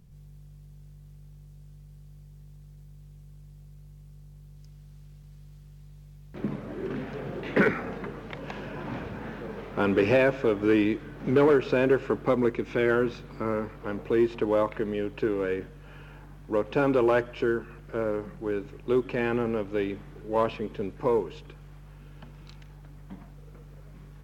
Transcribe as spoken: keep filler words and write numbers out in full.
On behalf of the Miller Center for Public Affairs, uh, I'm pleased to welcome you to a rotunda lecture uh, with Lou Cannon of the Washington Post.